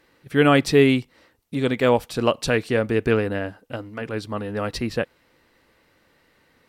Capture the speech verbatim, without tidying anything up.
If you're in I T, you're going to go off to Tokyo and be a billionaire and make loads of money in the I T sector.